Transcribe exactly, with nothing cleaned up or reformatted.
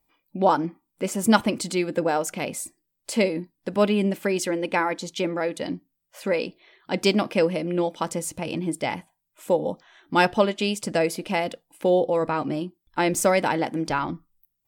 One, this has nothing to do with the Wells case. Two, the body in the freezer in the garage is Jim Roden. Three, I did not kill him nor participate in his death. Four, my apologies to those who cared for or about me. I am sorry that I let them down.